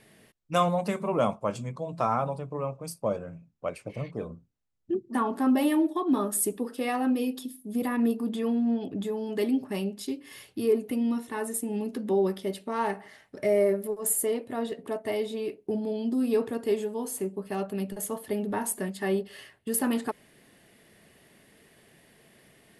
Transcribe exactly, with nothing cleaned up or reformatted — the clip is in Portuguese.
Não, não tem problema. Pode me contar, não tem problema com spoiler. Pode ficar tranquilo. Então, também é um romance, porque ela meio que vira amigo de um, de um delinquente, e ele tem uma frase assim muito boa, que é tipo, ah, é, você proje- protege o mundo e eu protejo você, porque ela também tá sofrendo bastante. Aí, justamente